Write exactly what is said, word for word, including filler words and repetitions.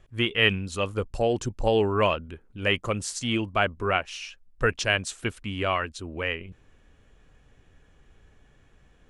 The ends of the pole-to-pole rod lay concealed by brush, perchance fifty yards away.